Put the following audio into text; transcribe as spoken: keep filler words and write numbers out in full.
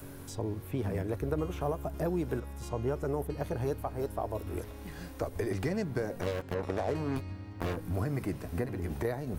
فيها يعني، لكن ده ملوش علاقه قوي بالاقتصاديات لانه في الاخر هيدفع هيدفع برضه يعني. طب الجانب العلمي مهم جدا، الجانب الابداعي